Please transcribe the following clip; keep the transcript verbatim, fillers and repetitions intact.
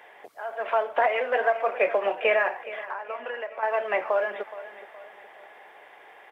Hace falta él, ¿verdad? Porque como quiera, al hombre le pagan mejor en su...